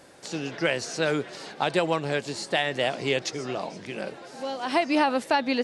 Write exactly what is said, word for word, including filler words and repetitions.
Dress, so I don't want her to stand out here too long, you know. Well, I hope you have a fabulous